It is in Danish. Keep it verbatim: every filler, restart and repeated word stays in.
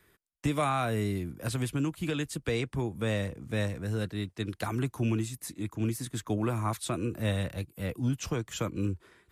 Det var, øh, altså hvis man nu kigger lidt tilbage på, hvad, hvad, hvad hedder det, den gamle kommunist, kommunistiske skole har haft sådan af, af, af udtryk, sådan